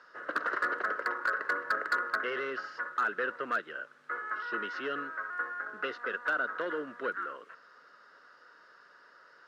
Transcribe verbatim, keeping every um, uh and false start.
Eres Alberto Maya. Su misión, despertar a todo un pueblo.